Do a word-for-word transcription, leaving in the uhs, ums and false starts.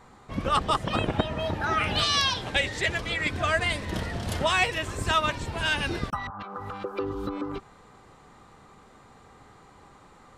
I shouldn't be recording. Why? This is so much fun.